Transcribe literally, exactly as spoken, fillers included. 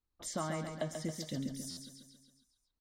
Outside assistance.